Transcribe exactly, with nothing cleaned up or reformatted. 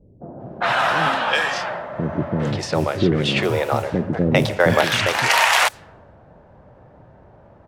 Thank you so much. It was truly an honor. Thank you very much. Thank you.